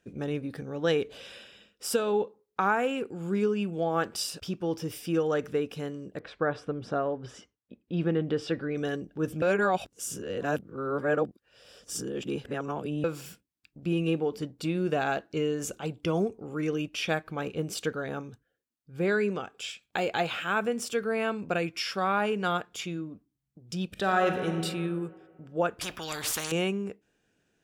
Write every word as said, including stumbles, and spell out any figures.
many of you can relate. So I really want people to feel like they can express themselves even in disagreement with me. Of being able to do that is I don't really check my Instagram very much. I, I have Instagram, but I try not to deep dive into what people are saying.